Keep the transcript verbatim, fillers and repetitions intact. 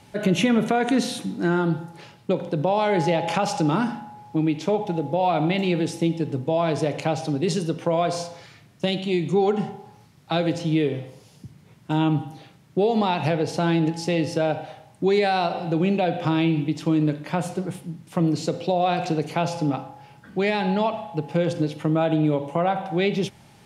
Consumer focus, um, look, the buyer is our customer. When we talk to the buyer, many of us think that the buyer is our customer. This is the price, thank you, good, over to you. Um, Walmart have a saying that says, uh, we are the window pane between the customer, from the supplier to the customer. We are not the person that's promoting your product. We're just